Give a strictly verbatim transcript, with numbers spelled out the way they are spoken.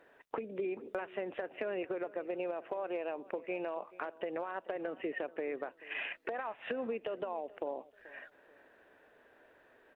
Quindi la sensazione di quello che veniva fuori era un pochino attenuata e non si sapeva. Però subito dopo,